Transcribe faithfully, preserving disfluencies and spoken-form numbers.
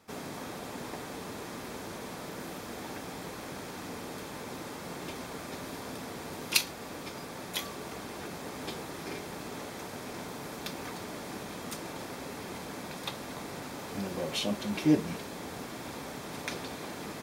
About something kidding.